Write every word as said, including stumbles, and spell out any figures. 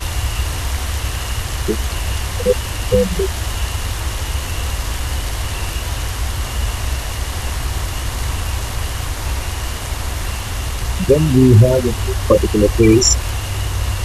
Then we have in this particular case